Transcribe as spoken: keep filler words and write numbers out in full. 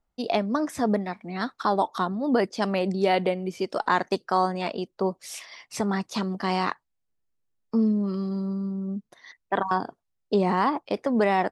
I- Emang sebenarnya kalau kamu baca media dan di situ artikelnya itu semacam kayak hmm, teral, ya itu berarti